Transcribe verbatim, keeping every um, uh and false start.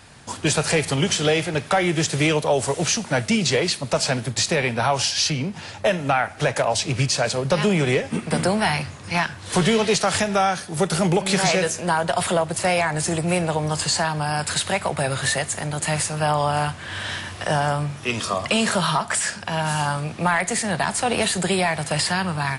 Dus dat geeft een luxe leven en dan kan je dus de wereld over op zoek naar D J's. Want dat zijn natuurlijk de sterren in de house scene. En naar plekken als Ibiza en zo. Dat ja, doen jullie, hè? Dat doen wij, ja. Voortdurend is de agenda, wordt er een blokje nee, gezet? Dat, nou, de afgelopen twee jaar natuurlijk minder, omdat we samen het gesprek op hebben gezet. En dat heeft er wel uh, uh, ingehakt. ingehakt. Uh, maar het is inderdaad zo, de eerste drie jaar dat wij samen waren.